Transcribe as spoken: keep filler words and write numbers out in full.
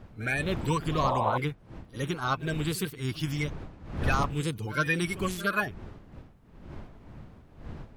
میں نے دو کلو آلو مانگے لیکن آپ نے مجھے صرف ایک ہی دیے۔ کیا آپ مجھے دھوکہ دینے کی کوشش کر رہے ہیں؟